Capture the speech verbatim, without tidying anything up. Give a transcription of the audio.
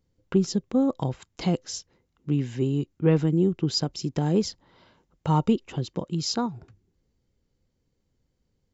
principles of tax revenue to subsidise public transport is sound